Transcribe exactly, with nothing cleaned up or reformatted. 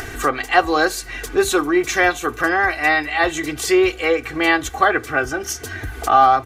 from Evolus. This is a retransfer printer, and as you can see, it commands quite a presence. Uh,